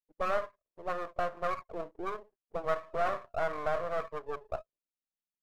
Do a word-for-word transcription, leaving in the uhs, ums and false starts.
dos, la unitat nous continguts comercials en l'àrea del projecte.